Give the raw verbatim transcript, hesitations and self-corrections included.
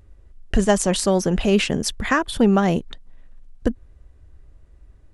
possess our souls in patience, perhaps we might.